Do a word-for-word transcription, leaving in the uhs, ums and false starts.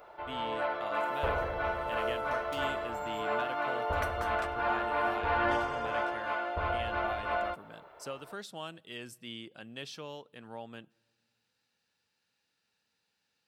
B of Medicare. And again, Part B is the medical coverage provided by original Medicare and by the government. So the first one is the initial enrollment